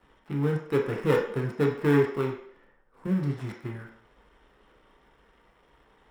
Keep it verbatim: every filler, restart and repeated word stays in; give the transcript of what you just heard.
He winced at the hit, then said curiously, "When did you hear?"